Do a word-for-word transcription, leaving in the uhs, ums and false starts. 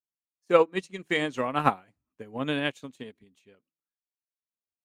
So Michigan fans are on a high. They won a national championship.